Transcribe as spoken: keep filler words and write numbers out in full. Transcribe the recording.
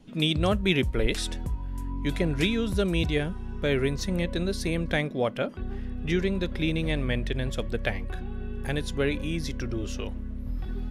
need not be replaced. You can reuse the media by rinsing it in the same tank water during the cleaning and maintenance of the tank, and it's very easy to do so.